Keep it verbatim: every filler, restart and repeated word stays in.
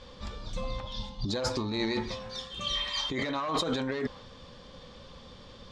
Just leave it. You can also generate